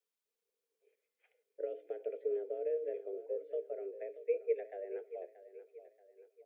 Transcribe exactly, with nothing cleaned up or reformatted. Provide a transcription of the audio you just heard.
Los patrocinadores del concurso fueron Pepsi y la cadena Fox.